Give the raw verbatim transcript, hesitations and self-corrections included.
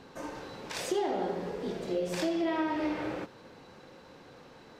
Села и тресся рано.